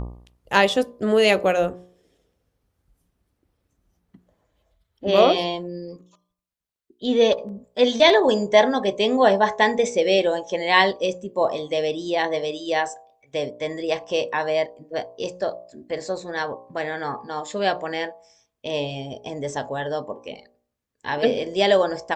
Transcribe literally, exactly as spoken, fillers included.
Ah, yo muy de acuerdo. ¿Vos? Em, y de, el diálogo interno que tengo es bastante severo. En general es tipo el deberías, deberías, de- tendrías que haber, esto, pero sos una, bueno, no, no, yo voy a poner eh, en desacuerdo porque, a ver, el diálogo no está